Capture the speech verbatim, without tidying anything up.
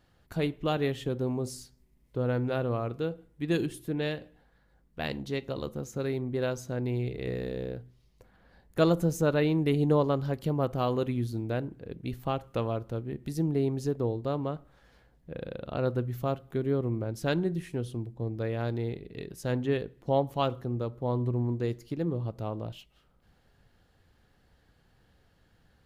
kayıplar yaşadığımız dönemler vardı. Bir de üstüne bence Galatasaray'ın biraz hani e, Galatasaray'ın lehine olan hakem hataları yüzünden e, bir fark da var tabii. Bizim lehimize de oldu ama e, arada bir fark görüyorum ben. Sen ne düşünüyorsun bu konuda? Yani e, sence puan farkında, puan durumunda etkili mi hatalar?